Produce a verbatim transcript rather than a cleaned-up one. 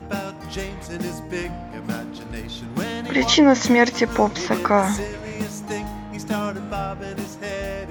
Причина смерти Попса Ка.